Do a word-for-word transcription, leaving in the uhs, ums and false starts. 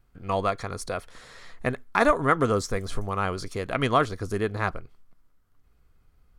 and all that kind of stuff. And I don't remember those things from when I was a kid. I mean, largely because they didn't happen.